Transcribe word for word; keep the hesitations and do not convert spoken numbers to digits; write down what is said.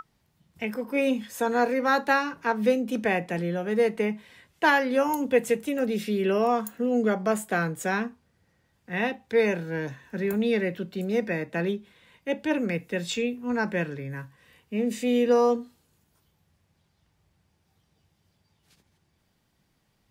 Ecco qui, sono arrivata a venti petali, lo vedete? Taglio un pezzettino di filo lungo abbastanza eh, per riunire tutti i miei petali e per metterci una perlina. Infilo.